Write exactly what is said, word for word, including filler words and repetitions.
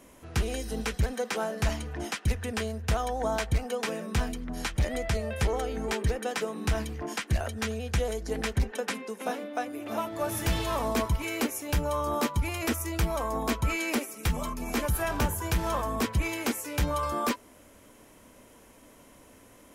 Independent life, people mean power, can't go away mine. Anything for you, baby, don't mind. Love me, J J, and you keep it to fight by me. Kissing, oh, kissing, oh, kissing, oh, kissing, oh, kissing, oh, kissing, oh.